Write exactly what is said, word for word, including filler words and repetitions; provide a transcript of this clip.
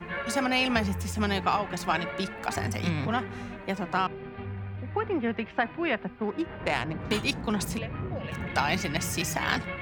Semmoinen ilmeisesti semmoinen, joka aukesi vaan nyt pikkasen se ikkuna. Mm. Ja tota, kuitenkin jotenkin sai pujotettua itseään niin niitä ikkunasta silleen puolittain sinne sisään.